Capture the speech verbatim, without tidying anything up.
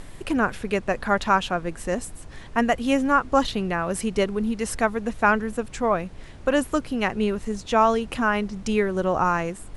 He cannot forget that Kartashov exists, and that he is not blushing now as he did when he discovered the founders of Troy, but is looking at me with his jolly, kind, dear little eyes.